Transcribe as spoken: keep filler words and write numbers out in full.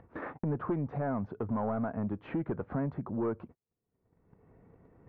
In the twin towns of Moama and Echuca, the frantic work